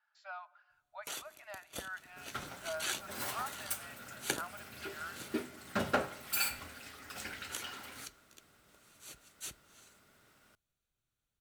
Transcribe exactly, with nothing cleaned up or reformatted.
So what you're looking at here is uh, so the top image is how it appears.